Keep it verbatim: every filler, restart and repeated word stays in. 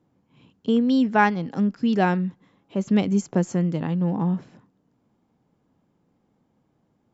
Amy Van and Ng Quee Lam has met this person that I know of